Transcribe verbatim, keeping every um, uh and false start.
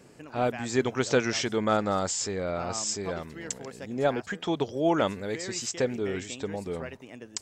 Abusé, donc le stage de Shadowman hein, assez, euh, assez euh, linéaire mais plutôt drôle avec ce système de justement de,